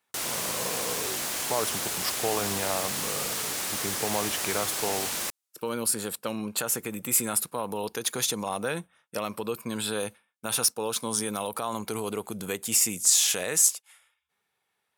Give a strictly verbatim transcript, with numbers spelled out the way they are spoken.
Mali sme potom školenia, tým pomaličky rastol. Spomenul si, že v tom čase, kedy ty si nastupoval, bolo Téčko ešte mladé. Ja len podotknem, že naša spoločnosť je na lokálnom trhu od roku dvetisícšesť.